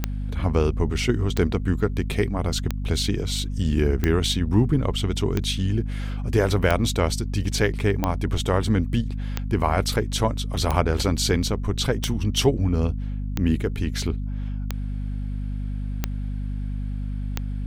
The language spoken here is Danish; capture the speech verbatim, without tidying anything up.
har været på besøg hos dem, der bygger det kamera, der skal placeres i Vera C. Rubin-observatoriet i Chile. Og det er altså verdens største digitalkamera. Det er på størrelse med en bil. Det vejer tre tons, og så har det altså en sensor på tre tusind to hundrede megapixel.